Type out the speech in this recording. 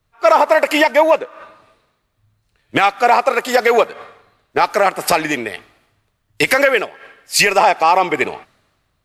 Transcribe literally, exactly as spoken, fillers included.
අක්කර හතරට කීයක් ගෙව්වද? මේ අක්කර හතරට කීයක් ගෙව්වද? මේ අක්කර හතරට සල්ලි දෙන්නේ නැහැ. එකඟ වෙනවා. සියයට දහයක් ආරම්භ දෙනවා.